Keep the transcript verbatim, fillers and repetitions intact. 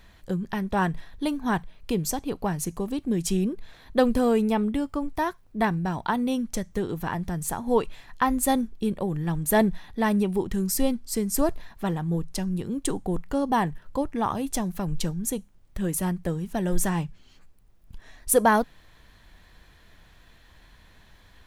ứng an toàn, linh hoạt, kiểm soát hiệu quả dịch covid mười chín, đồng thời nhằm đưa công tác đảm bảo an ninh, trật tự và an toàn xã hội, an dân, yên ổn lòng dân là nhiệm vụ thường xuyên, xuyên suốt và là một trong những trụ cột cơ bản, cốt lõi trong phòng chống dịch thời gian tới và lâu dài. Dự báo